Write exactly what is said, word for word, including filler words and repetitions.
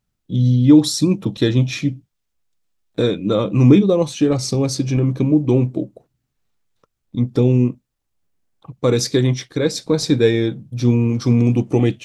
E eu sinto que a gente, é, na- no meio da nossa geração, essa dinâmica mudou um pouco. Então, parece que a gente cresce com essa ideia de um, de um mundo